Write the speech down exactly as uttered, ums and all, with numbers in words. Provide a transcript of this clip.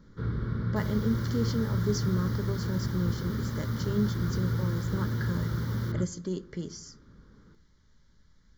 But an implication of this remarkable transformation is that change in Singapore has not occurred at a sedate pace.